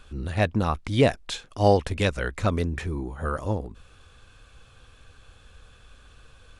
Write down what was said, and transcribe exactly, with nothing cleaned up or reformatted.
had not yet altogether come into her own.